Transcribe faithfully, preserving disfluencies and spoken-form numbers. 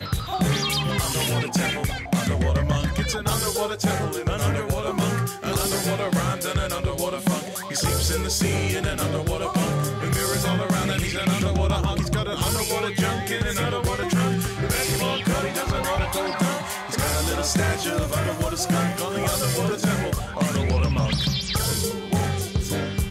Underwater temple, underwater monk. It's an underwater temple in an underwater monk. An underwater rhyme and an underwater funk. He sleeps in the sea in an underwater bunk. With mirrors all around and he's an underwater hunk. He's got an underwater junk in an underwater trunk. The basketball cut, he doesn't know the cold dunk. He's got a little statue of underwater skunk on the underwater temple, underwater monk.